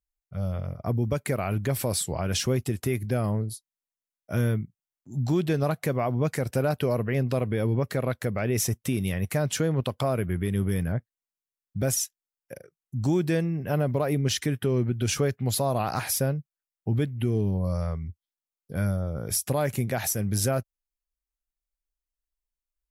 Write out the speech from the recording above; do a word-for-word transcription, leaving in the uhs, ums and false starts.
أبو بكر على القفص وعلى شوية التيك داونز. جودن ركب أبو بكر ثلاثة وأربعين ضربة، أبو بكر ركب عليه ستين، يعني كانت شوي متقاربة بيني وبينك. بس جودن أنا برأيي مشكلته بده شوية مصارعة أحسن، وبده سترايكينج أحسن، بالذات